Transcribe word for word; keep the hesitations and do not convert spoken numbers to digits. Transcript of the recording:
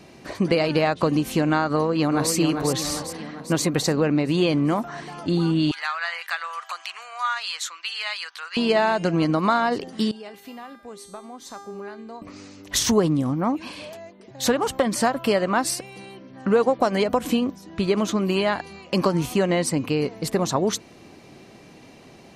de aire acondicionado y aún así pues no siempre se duerme bien, ¿no? Y la ola de calor continúa y es un día y otro día durmiendo mal y al final pues vamos acumulando sueño, ¿no? Solemos pensar que además luego cuando ya por fin pillemos un día en condiciones en que estemos a gusto